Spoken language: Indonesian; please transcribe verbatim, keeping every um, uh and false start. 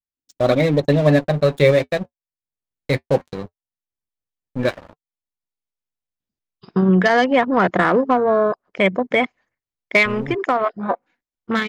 Orangnya biasanya banyak kan kalau cewek kan K-pop tuh. Enggak. Enggak lagi, aku nggak terlalu kalau K-pop ya. Kayak hmm. mungkin kalau main